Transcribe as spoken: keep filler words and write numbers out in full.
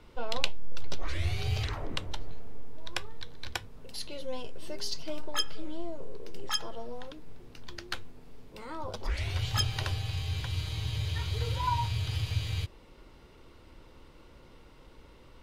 So, excuse me, fixed cable, can you leave that alone? Now it's attached.